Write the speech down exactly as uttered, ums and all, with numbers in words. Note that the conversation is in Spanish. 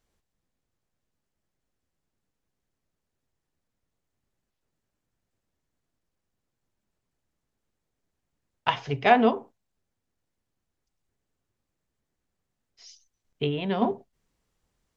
Africano, sí, ¿no?